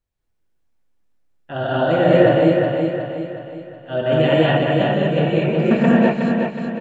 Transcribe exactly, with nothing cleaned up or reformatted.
ờ ờ, ý là ý là ý là ý là ý là ý là ờ nãy giờ giờ nãy giờ nãy giờ